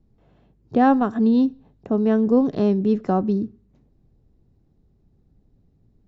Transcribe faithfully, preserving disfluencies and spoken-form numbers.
Dal Makhani Tom Yam Goong and Beef Galbi